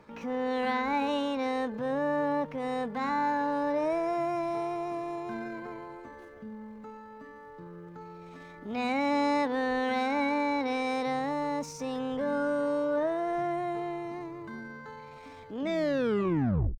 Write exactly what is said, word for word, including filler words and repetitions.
could write a book about it. Never added a single word. No.